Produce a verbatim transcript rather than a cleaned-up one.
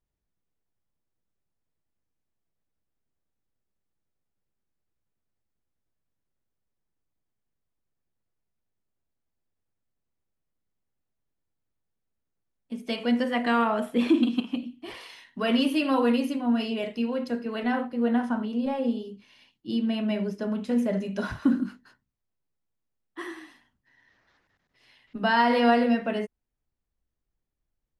Este cuento se acabó, sí. Buenísimo, buenísimo, me divertí mucho, qué buena, qué buena familia y, y me, me gustó mucho el cerdito. Vale, vale, me parece.